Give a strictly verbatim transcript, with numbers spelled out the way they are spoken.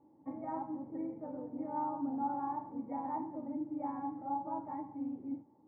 Putri Sulistyo menolak ujaran kebencian, provokasi,